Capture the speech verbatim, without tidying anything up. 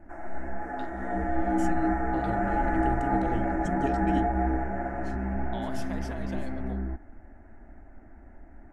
ซึ่งพอถอดไป ability มันก็เลยยิ่งเยอะขึ้นไปอีกอ๋อใช่ใช่ใช่ครับผม